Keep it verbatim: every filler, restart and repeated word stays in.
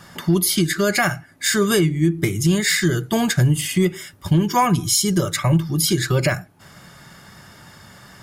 图汽车站是位于北京市东城区彭庄里西的长途汽车站。